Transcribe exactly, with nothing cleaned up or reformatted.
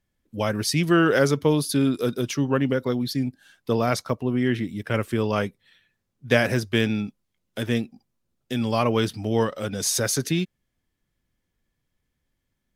wide receiver as opposed to a, a true running back like we've seen the last couple of years. You, you kind of feel like that has been, I think, in a lot of ways more a necessity.